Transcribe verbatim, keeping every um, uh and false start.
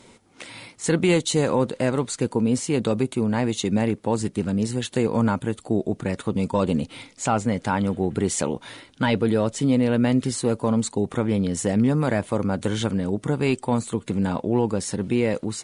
Srbija će od Evropske komisije dobiti u najvećoj meri pozitivan izveštaj o napretku u prethodnoj godini, saznaje Tanjug u Briselu. Najbolje ocenjeni elementi su ekonomsko upravljanje zemljom, reforma državne uprave i konstruktivna uloga Srbije u